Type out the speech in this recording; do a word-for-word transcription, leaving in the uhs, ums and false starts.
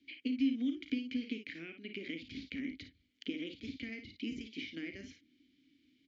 In die Mundwinkel gegrabene Gerechtigkeit. Gerechtigkeit, die sich die Schneiders